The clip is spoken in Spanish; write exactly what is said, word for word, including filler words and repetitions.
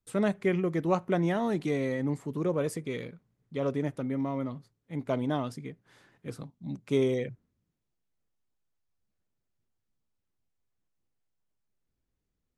suena que es lo que tú has planeado y que en un futuro parece que ya lo tienes también más o menos encaminado, así que eso, mm, que